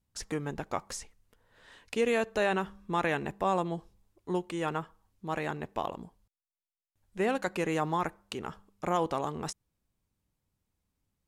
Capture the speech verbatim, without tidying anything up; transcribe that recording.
kaksikymmentäkaksi. Kirjoittajana Marianne Palmu, lukijana Marianne Palmu. Velkakirjamarkkina Rautalangasta.